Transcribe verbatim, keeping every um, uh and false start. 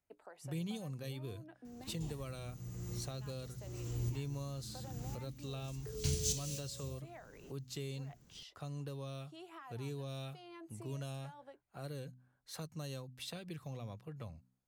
बेनि अनगायैबो छिंदवाड़ा, सागर, नीमच, रतलाम, मंदसौर, उज्जैन, खंडवा, रीवा, गुना आरो सतनायाव फिसा बिरखं लामाफोर दं।